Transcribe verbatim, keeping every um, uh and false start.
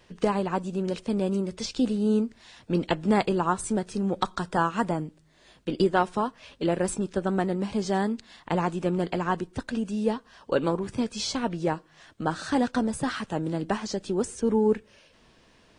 إبداع العديد من الفنانين التشكيليين من أبناء العاصمة المؤقتة عدن، بالإضافة إلى الرسم تضمن المهرجان العديد من الألعاب التقليدية والموروثات الشعبية، ما خلق مساحة من البهجة والسرور